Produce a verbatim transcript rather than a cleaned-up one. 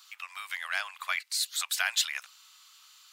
people moving around quite substantially at them.